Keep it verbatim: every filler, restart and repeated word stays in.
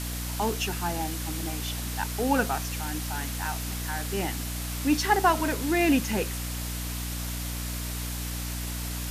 ultra high-end combination that all of us try and find out in the Caribbean. We chat about what it really takes